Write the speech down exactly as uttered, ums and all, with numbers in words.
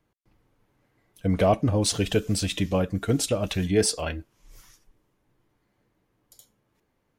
Im Gartenhaus richteten sich die beiden Künstlerateliers ein.